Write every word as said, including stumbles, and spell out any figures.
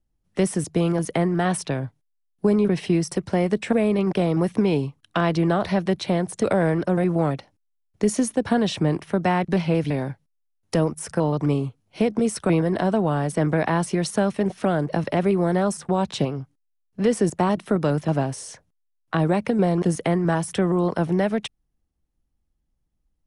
This is being a Zen master. When you refuse to play the training game with me, I do not have the chance to earn a reward. This is the punishment for bad behavior. Don't scold me, hit me, scream, and otherwise embarrass yourself in front of everyone else watching. This is bad for both of us. I recommend the Zen master rule of never